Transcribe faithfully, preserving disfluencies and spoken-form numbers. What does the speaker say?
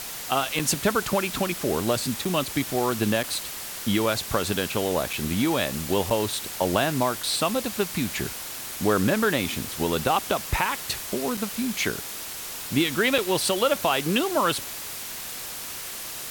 Uh, in September twenty twenty-four, less than two months before the next U S presidential election, the U N will host a landmark Summit of the Future, where member nations will adopt a pact for the future. The agreement will solidify numerous